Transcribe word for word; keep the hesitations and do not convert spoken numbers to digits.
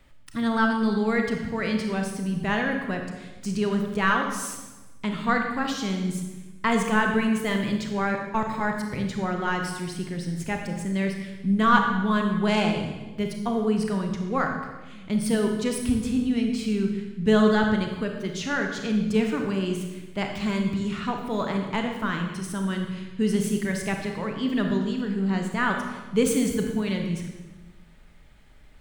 and allowing the Lord to pour into us to be better equipped to deal with doubts and hard questions as God brings them into our, our hearts or into our lives through seekers and skeptics. And there's not one way that's always going to work. And so just continuing to build up and equip the church in different ways that can be helpful and edifying to someone who's a seeker, a skeptic, or even a believer who has doubts. This is the point of these